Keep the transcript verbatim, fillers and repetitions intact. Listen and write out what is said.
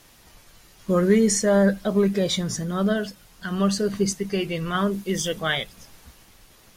For these uh, applications and others, a more sophisticated mount is required.